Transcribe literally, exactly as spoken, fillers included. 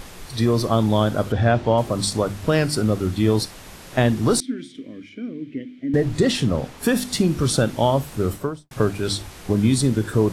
Deals online up to half off on select plants and other deals. And listeners to our show get an additional fifteen percent off their first purchase when using the code